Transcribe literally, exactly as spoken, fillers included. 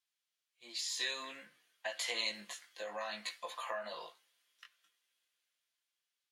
He soon attained the rank of colonel.